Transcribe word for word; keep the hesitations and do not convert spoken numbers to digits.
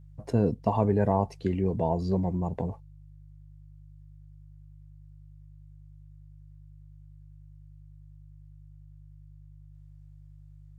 Hatta daha bile rahat geliyor bazı zamanlar bana.